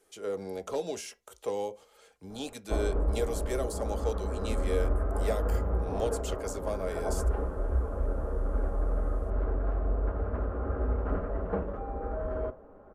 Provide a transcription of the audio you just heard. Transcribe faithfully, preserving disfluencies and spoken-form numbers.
komuś, kto nigdy nie rozbierał samochodu i nie wie, jak moc przekazywana jest